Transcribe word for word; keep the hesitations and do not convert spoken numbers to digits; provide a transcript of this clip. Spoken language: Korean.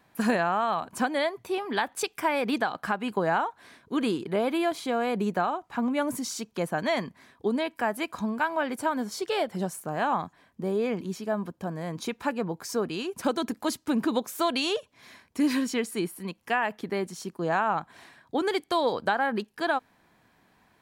저요. 저는 팀 라치카의 리더 가비고요. 우리 레디오쇼의 리더 박명수 씨께서는 오늘까지 건강관리 차원에서 쉬게 되셨어요. 내일 이 시간부터는 쥐팍의 목소리, 저도 듣고 싶은 그 목소리 들으실 수 있으니까 기대해 주시고요. 오늘이 또 나라를 이끌어